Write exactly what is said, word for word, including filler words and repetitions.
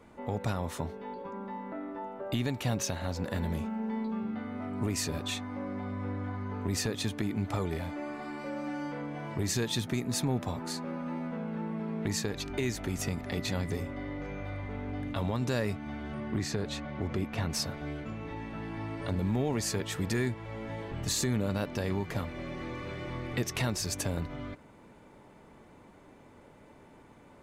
all-powerful. Even cancer has an enemy. Research. Research has beaten polio. Research has beaten smallpox. Research is beating H I V. And one day, research will beat cancer. And the more research we do, the sooner that day will come. It's cancer's turn.